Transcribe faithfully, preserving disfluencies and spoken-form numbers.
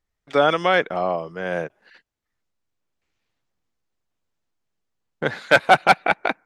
Dynamite? Oh man.